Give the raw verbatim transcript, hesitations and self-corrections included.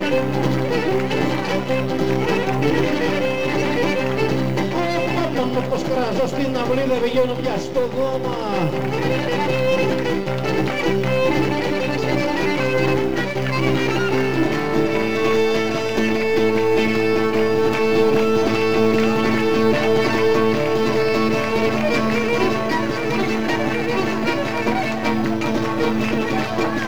Το σκράζω στην αυλή, δεν πηγαίνω πια στο δώμα.